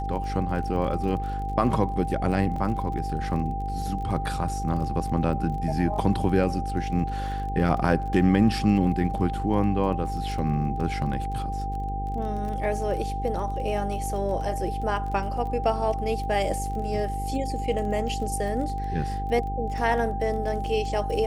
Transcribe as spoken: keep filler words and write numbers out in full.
doch schon halt so, also Bangkok wird ja, allein Bangkok ist ja schon super krass, ne? Also was man da, diese Kontroverse zwischen ja halt den Menschen und den Kulturen dort, das ist schon, das ist schon echt krass. Also ich bin auch eher nicht so, also ich mag Bangkok überhaupt nicht, weil es mir viel zu viele Menschen sind. Yes. Wenn ich in Thailand bin, dann gehe ich auch eher